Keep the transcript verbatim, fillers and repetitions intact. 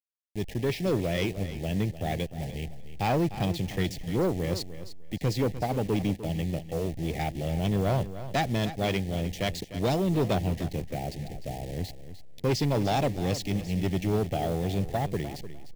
The traditional way of lending private money highly concentrates your risk because you'll probably be funding the whole rehab loan on your own. That meant writing loan checks well into the hundreds of thousands of dollars, placing a lot of risk in individual borrowers and properties.